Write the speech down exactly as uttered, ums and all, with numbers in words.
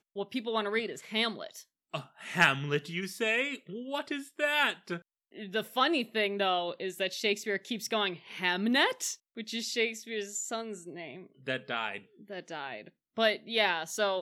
What people want to read is Hamlet. Uh, Hamlet, you say? What is that? The funny thing, though, is that Shakespeare keeps going Hamnet, which is Shakespeare's son's name. That died. That died. But yeah, so